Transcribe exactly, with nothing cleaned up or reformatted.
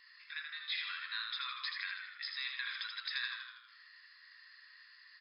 Peninsula in Antarctica is named after the town.